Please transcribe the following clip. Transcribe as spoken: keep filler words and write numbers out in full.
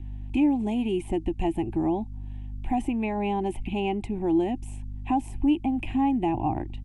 "Dear lady," said the peasant girl, pressing Mariana's hand to her lips, "how sweet and kind thou art!